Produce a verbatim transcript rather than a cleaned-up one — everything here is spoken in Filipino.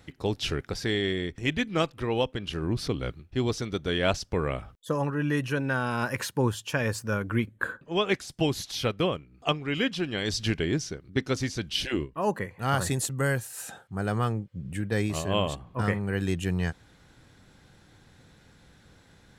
culture kasi he did not grow up in Jerusalem. He was in the diaspora. So ang religion na exposed siya is the Greek? Well, exposed siya doon. Ang religion niya is Judaism because he's a Jew. Oh, okay. Ah, okay. Since birth, malamang Judaism oh, okay. ang religion niya.